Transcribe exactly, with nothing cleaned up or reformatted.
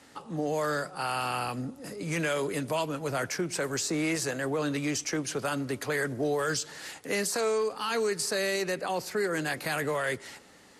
More, um, you know, involvement with our troops overseas, and they're willing to use troops with undeclared wars. And so I would say that all three are in that category.